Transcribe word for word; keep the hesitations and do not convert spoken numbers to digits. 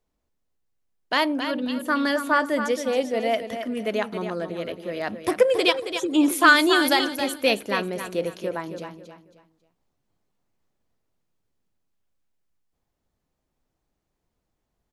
Ben diyorum insanlara sadece şeye göre takım lideri yapmamaları gerekiyor ya. Takım lideri yapmak için insani özellik testi eklenmesi gerekiyor bence.